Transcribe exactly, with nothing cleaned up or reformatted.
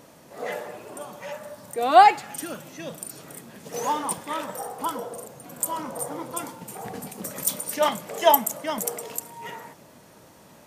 Good. Shoot, shoot. Come on, come on, come on, come on, come on, come on. Jump, jump, jump.